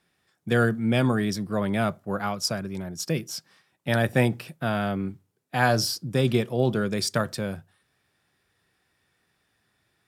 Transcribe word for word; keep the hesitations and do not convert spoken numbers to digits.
their memories of growing up were outside of the United States. And I think um, as they get older, they start to